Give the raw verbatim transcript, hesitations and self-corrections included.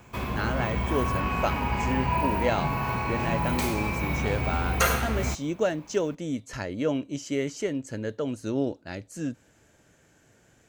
拿来做成纺织布料。原来当地物质缺乏，他们习惯就地采用一些现成的动植物来制